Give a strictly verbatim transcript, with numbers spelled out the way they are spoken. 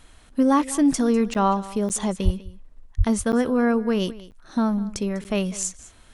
Relax until your jaw feels heavy, as though it were a weight hung to your face.